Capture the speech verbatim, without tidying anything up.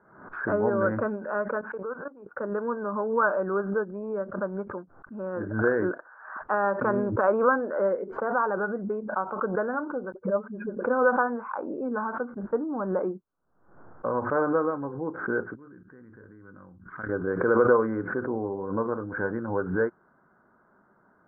ايوه ايه؟ كان آه كان في جزء بيتكلموا ان هو الوزة دي تبنته هي ازاي؟ آه كان تقريبا آه اتساب على باب البيت، اعتقد ده اللي انا متذكره، بس مش متذكره هو ده فعلا الحقيقي اللي حصل في الفيلم ولا ايه. اه فعلا، لا لا مظبوط، في في الجزء الثاني تقريبا او حاجه زي كده بداوا يلفتوا نظر المشاهدين هو ازاي